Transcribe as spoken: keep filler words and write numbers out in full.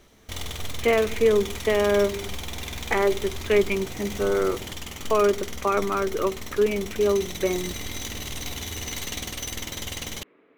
Fairfield serves as the trading center for the farmers of Greenfield Bend.